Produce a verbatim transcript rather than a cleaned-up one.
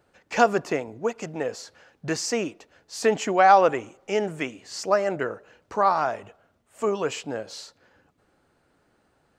coveting, wickedness, deceit, sensuality, envy, slander, pride, foolishness.